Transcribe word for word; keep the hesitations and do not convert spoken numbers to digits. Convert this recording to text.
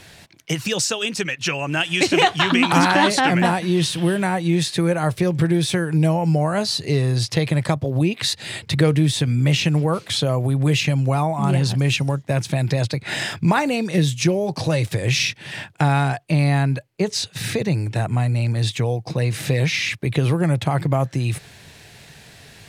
It feels so intimate, Joel. I'm not used to you being this close to me. I'm not used. We're not used to it. Our field producer, Noah Morris, is taking a couple weeks to go do some mission work. So we wish him well on yes. his mission work. That's fantastic. My name is Joel Clayfish, uh, and it's fitting that my name is Joel Clayfish because we're going to talk about the